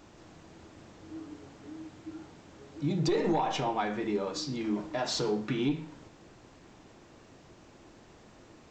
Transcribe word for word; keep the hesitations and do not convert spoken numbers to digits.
You did watch all my videos, you S O B.